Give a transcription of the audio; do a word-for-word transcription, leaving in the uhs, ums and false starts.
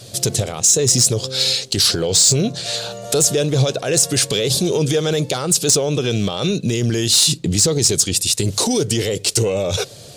auf der Terrasse. Es ist noch geschlossen. Das werden wir heute alles besprechen und wir haben einen ganz besonderen Mann, nämlich, wie sage ich es jetzt richtig, den Kurdirektor.